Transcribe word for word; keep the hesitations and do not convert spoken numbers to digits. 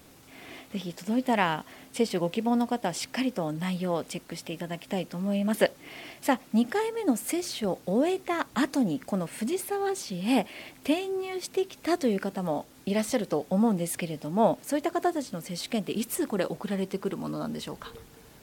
ぜひ届いたら接種ご希望の方はしっかりと内容をチェックしていただきたいと思います。さあにかいめの接種を終えた後にこの藤沢市へ転入してきたという方もいらっしゃると思うんですけれども、そういった方たちの接種券っていつこれ送られてくるものなんでしょうか。